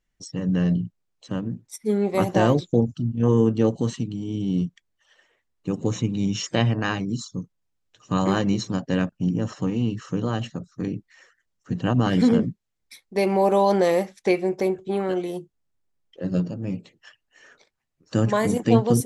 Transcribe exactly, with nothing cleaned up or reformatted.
ansiedade, sabe? Sim, Até o verdade. ponto de eu, de eu conseguir, de eu conseguir externar isso, falar Uhum. nisso na terapia, foi, foi lasca, foi, foi trabalho, sabe? Demorou, né? Teve um tempinho ali. Exatamente. Então, Mas tipo, tem então tudo. você